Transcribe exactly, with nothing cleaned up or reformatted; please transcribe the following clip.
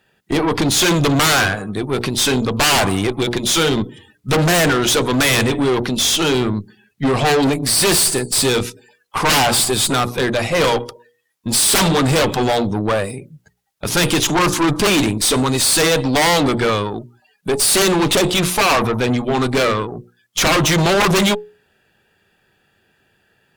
It will consume the mind. It will consume the body. It will consume the manners of a man. It will consume your whole existence if Christ is not there to help and someone help along the way. I think it's worth repeating. Someone has said long ago that sin will take you farther than you want to go, charge you more than you